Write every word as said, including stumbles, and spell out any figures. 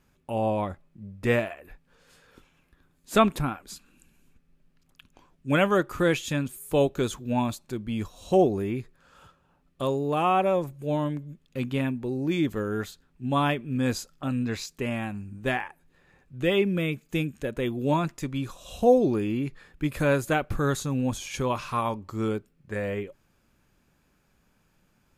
are dead. Sometimes, whenever a Christian's focus wants to be holy, a lot of born-again believers might misunderstand that. They may think that they want to be holy because that person wants to show how good they are.